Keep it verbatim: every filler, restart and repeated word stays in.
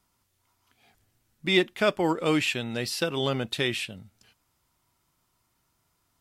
Be it cup or ocean, they set a limitation.